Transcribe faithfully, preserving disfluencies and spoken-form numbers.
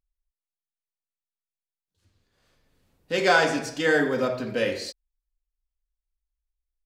Hey guys, it's Gary with Upton Bass.